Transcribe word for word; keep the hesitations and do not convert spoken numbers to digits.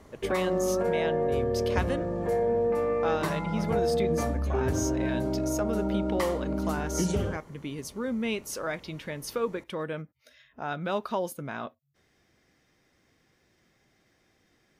a trans man named Kevin, uh, and he's one of the students in the class, and some of the people in class who happen to be his roommates are acting transphobic toward him. Uh, Mel calls them out.